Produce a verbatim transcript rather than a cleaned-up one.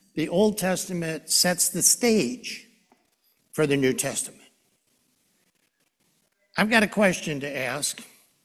The Old Testament sets the stage for the New Testament. I've got a question to ask.